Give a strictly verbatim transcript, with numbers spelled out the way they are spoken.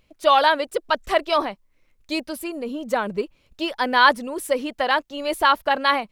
ਚੌਲਾਂ ਵਿੱਚ ਪੱਥਰ ਕਿਉਂ ਹੈ? ਕੀ ਤੁਸੀਂ ਨਹੀਂ ਜਾਣਦੇ ਕੀ ਅਨਾਜ ਨੂੰ ਸਹੀ ਤਰ੍ਹਾਂ ਕਿਵੇਂ ਸਾਫ਼ ਕਰਨਾ ਹੈ?